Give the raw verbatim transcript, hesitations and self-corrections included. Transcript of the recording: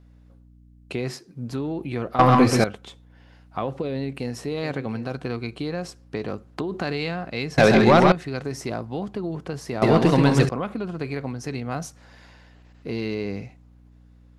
que es do your own research. A vos puede venir quien sea y recomendarte lo que quieras, pero tu tarea es averiguarlo y fijarte si a vos te gusta, si a vos te convence, por más que el otro te quiera convencer y más, eh,